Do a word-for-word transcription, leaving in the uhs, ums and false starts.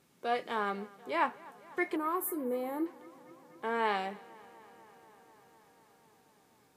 But, um, yeah. Freaking awesome, man. Uh...